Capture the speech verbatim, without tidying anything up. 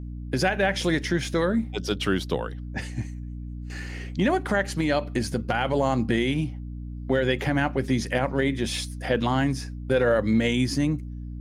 Is that actually a true story? It's a true story. You know what cracks me up is the Babylon Bee, where they come out with these outrageous headlines that are amazing.